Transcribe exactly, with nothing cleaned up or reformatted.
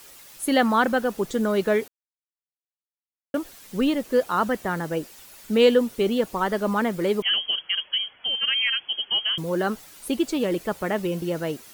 சில மார்பக புற்றுநோய்கள் உயிருக்கு ஆபத்தானவை, மேலும் பெரிய பாதகமான விளைவுகள் மூலம் சிகிச்சை அளிக்கப்பட வேண்டியவை.